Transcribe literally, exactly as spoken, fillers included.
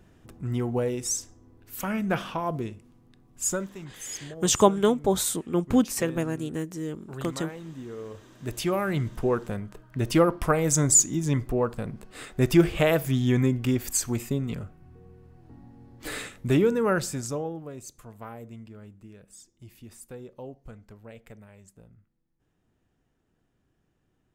new ways. Find a hobby. Something small. Mas como não posso, não pude ser bailarina de contemporâneo, that you are important, that your presence is important, that you have unique gifts within you. The universe is always providing you ideas if you stay open to recognize them.